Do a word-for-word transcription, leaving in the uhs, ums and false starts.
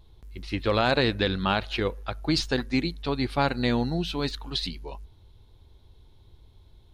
Il titolare del marchio acquista il diritto di farne un uso esclusivo.